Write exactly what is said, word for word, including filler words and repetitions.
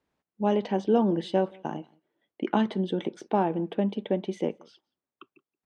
While it has long shelf life, the items will expire in twenty twenty-six.